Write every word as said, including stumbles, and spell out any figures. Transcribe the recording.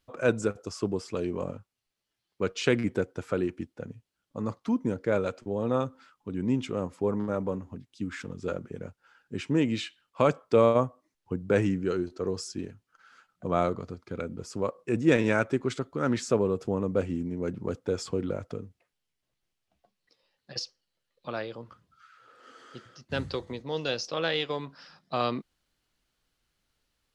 edzett a Szoboszlaival, vagy segítette felépíteni, annak tudnia kellett volna, hogy ő nincs olyan formában, hogy kijusson az é bére. És mégis hagyta, hogy behívja őt a Rossi a válogatott keretbe. Szóval egy ilyen játékost akkor nem is szabadott volna behívni, vagy, vagy te ezt hogy látod? Ezt aláírom. Itt, itt nem tudok mit mondani, ezt aláírom. Um,